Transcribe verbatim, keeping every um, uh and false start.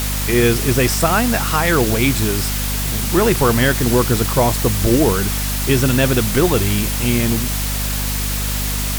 is, is a sign that higher wages, really for American workers across the board, is an inevitability. And